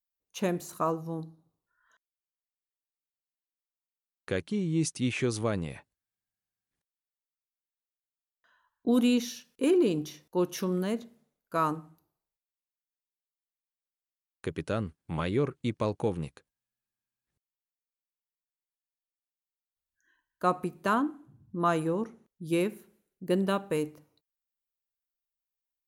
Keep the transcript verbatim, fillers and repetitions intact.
Չեմ սխալվում։ Какие есть еще звания? Ուրիշ էլ ինչ կոչումներ կան։ Капитан, майор и полковник. Կապիտան, մայոր և գնդապետ։